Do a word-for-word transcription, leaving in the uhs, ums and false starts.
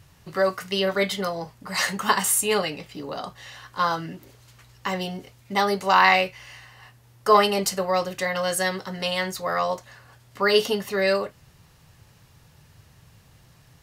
broke the original glass ceiling, if you will. Um, I mean, Nellie Bly going into the world of journalism, a man's world, breaking through.